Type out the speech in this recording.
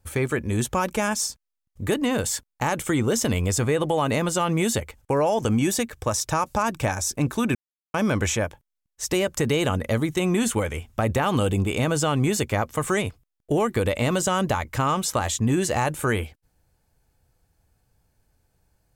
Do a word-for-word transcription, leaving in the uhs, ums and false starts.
Favorite news podcasts? Good news. Ad-free listening is available on Amazon Music for all the music plus top podcasts included with Prime membership. Stay up to date on everything newsworthy by downloading the Amazon Music app for free or go to amazon.com slash news ad free.